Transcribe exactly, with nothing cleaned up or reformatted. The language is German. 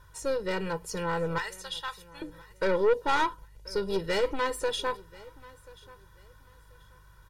werden nationale Meisterschaften, Europa- sowie Weltmeisterschaften